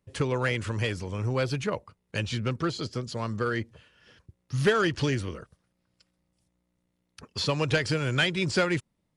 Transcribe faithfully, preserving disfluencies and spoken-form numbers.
to Lorraine from Hazelden, who has a joke. And she's been persistent, so I'm very, very pleased with her. Someone texted in, in nineteen seventy-four,